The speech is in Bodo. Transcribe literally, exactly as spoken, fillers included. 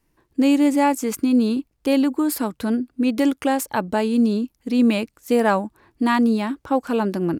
नैरोजा जिस्निनि तेलुगु सावथुन मिदोल क्लास आब्बायीनि रीमेक, जेराव नानीआ फाव खालामदोंमोन।